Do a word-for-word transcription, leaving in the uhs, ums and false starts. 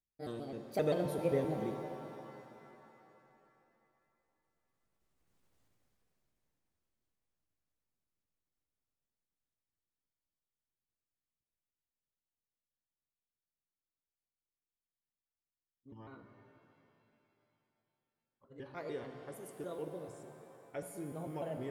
Ehm, saya baru masuknya dalam negeri. ما دي حقيقة، حاسس كده برضه، بس حاسس إن هم